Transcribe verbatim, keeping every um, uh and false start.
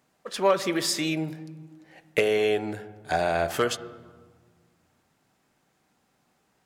What's was he was seen in uh, First